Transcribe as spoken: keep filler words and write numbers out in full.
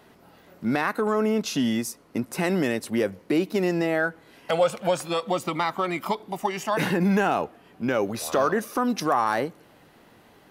Macaroni and cheese. In ten minutes, we have bacon in there. And was, was, the, was the macaroni cooked before you started? No, no. We started wow. from dry.